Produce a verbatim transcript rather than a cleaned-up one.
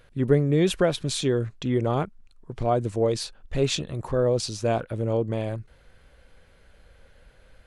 "You bring news for us, monsieur, do you not?" replied the voice, patient and querulous as that of an old man.